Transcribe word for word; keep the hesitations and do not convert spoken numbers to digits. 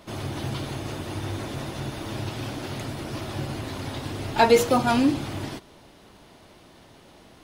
अब इसको हम